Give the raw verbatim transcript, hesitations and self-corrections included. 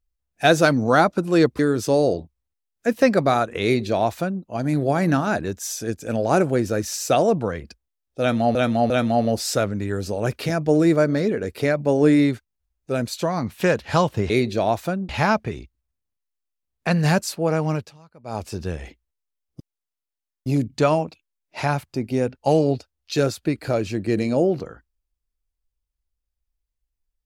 As I'm rapidly years old, I think about age often. I mean, why not? It's it's in a lot of ways I celebrate that I'm that I'm that I'm almost seventy years old. I can't believe I made it. I can't believe that I'm strong, fit, healthy, age often, happy. And that's what I want to talk about today. You don't have to get old just because you're getting older.